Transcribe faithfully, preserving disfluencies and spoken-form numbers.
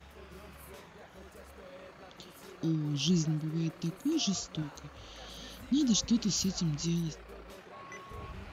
О, жизнь бывает такой жестокой. Надо что-то с этим делать.